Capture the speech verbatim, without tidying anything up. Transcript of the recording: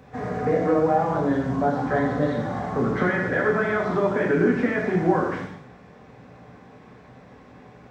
Bit real well and then bust the transmission. So the trans, everything else is okay. The new chassis works.